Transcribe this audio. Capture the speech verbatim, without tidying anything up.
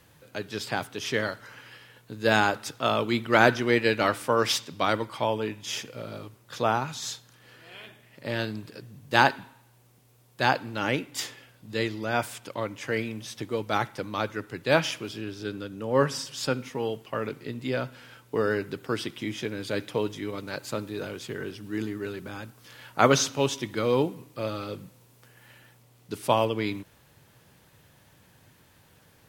I just have to share that uh, we graduated our first Bible college uh, class, and that that night they left on trains to go back to Madhya Pradesh, which is in the north central part of India, where the persecution, as I told you on that Sunday that I was here, is really, really bad. I was supposed to go uh, the following